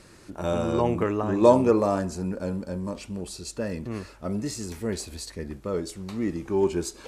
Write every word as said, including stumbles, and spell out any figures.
Um, longer lines, longer lines, and, and, and much more sustained. Mm. I mean, this is a very sophisticated bow. It's really gorgeous.